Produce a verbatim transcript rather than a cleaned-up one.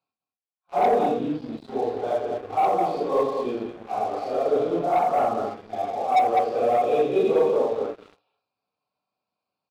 How are we using schools effectively? How are we supposed to have our set up as a background example? How do I set up a video filter?